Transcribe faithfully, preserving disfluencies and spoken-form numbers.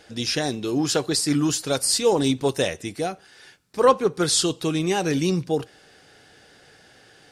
dicendo, usa questa illustrazione ipotetica proprio per sottolineare l'importanza